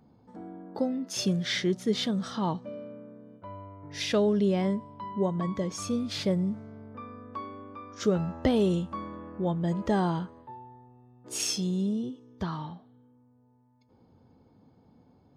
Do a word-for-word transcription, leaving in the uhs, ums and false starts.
恭请十字圣号，收敛我们的心神，准备我们的祈祷。